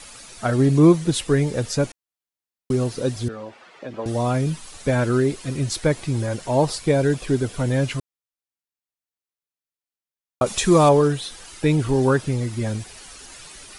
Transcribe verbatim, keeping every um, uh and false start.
I removed the spring and set the wheels at zero, and the line, battery, and inspecting men all scattered through the financial. About two hours, things were working again.